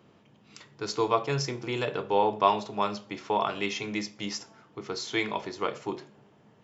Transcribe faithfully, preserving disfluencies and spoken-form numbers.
The Slovakian simply let the ball bounce once before unleashing this beast with a swing of his right foot